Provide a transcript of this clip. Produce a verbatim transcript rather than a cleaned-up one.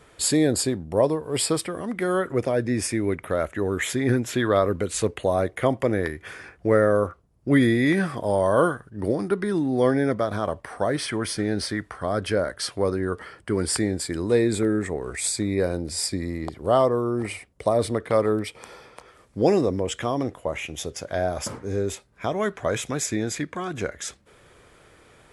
C N C brother or sister, I'm Garrett with I D C Woodcraft, your C N C router bit supply company, where we are going to be learning about how to price your C N C projects, whether you're doing C N C lasers or C N C routers, plasma cutters. One of the most common questions that's asked is, how do I price my C N C projects?